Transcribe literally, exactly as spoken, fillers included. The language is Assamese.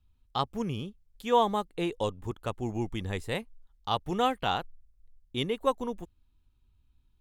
আপুনি কিয় আমাক এই অদ্ভুত কাপোৰবোৰ পিন্ধাইছে? আপোনাৰ তাত এনেকুৱা কোনো পোছাক